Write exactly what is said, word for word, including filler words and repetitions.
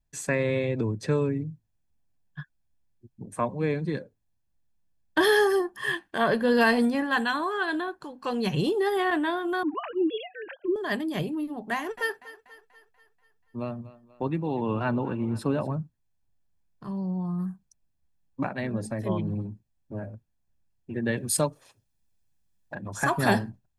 Xe đồ chơi. Phóng ghê lắm chị ạ. rồi, rồi, rồi hình như là nó nó còn, còn nhảy nữa ha, nó nó nó lại nó nhảy nguyên một đám á. Vâng, phố đi bộ ở Hà Nội thì sôi động lắm. Ồ, Bạn em ở Sài thì Gòn thì, và, thì đến đấy cũng sốc, tại nó khác sốc hả? nhau.